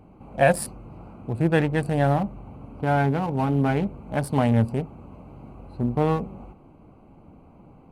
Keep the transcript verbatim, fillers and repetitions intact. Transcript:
S, उसी तरीके से यहाँ क्या आएगा one by S minus A, simple